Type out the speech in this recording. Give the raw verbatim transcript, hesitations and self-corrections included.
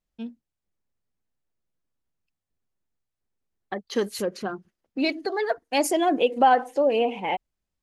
हम्म, अच्छा अच्छा अच्छा। ये तो मतलब ऐसे ना, एक बात तो ये है